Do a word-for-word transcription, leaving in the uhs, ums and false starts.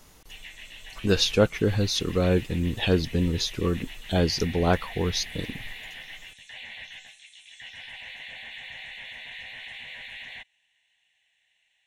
The structure has survived and has been restored as the Black Horse Inn.